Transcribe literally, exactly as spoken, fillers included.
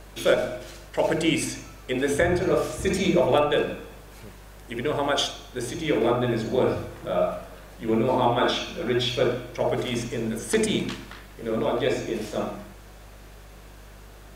properties in the center of City of London. If you know how much the City of London is worth, uh, you will know how much Richford properties in the city, you know, not just in some